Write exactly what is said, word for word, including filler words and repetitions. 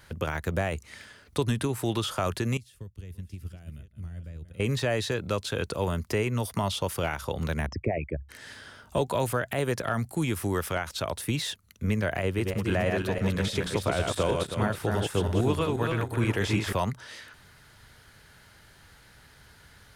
Het braken bij. Tot nu toe voelde Schouten niets voor preventief ruimen. Maar bij Op één zei ze dat ze het O M T nogmaals zal vragen om daarnaar te kijken. Ook over eiwitarm koeienvoer vraagt ze advies. Minder eiwit moet leiden tot minder stikstofuitstoot. Maar volgens veel boeren worden de koeien er ziek van.